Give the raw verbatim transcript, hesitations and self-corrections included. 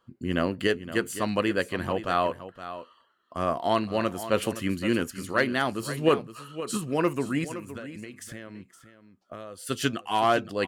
You know, get you know, get, get somebody get that can help that out. Can help out. Uh, on uh, one of the special teams units, because right now this is what this is one of the reasons that makes him uh, such an odd, like